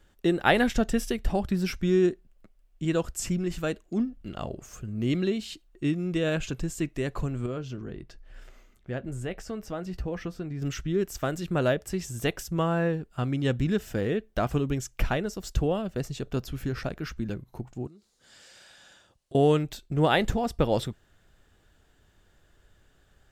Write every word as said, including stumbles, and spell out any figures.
In einer Statistik taucht dieses Spiel jedoch ziemlich weit unten auf, nämlich in der Statistik der Conversion Rate. Wir hatten sechsundzwanzig Torschüsse in diesem Spiel, zwanzig mal Leipzig, sechs mal Arminia Bielefeld, davon übrigens keines aufs Tor. Ich weiß nicht, ob da zu viele Schalke-Spieler geguckt wurden. Und nur ein Tor ist bei rausgekommen.